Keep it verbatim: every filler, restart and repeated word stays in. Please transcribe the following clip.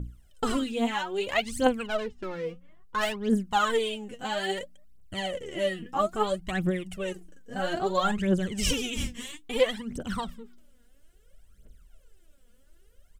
Oh yeah, wait, I just have another story. I was buying uh, a, an alcoholic beverage with uh, Alondra's I D, and um,